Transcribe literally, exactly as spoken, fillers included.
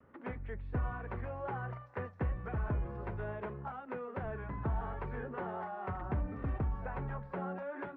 Bükük şarkılar ses etmem, susarım anıların hatırına. Sen yoksan ölüm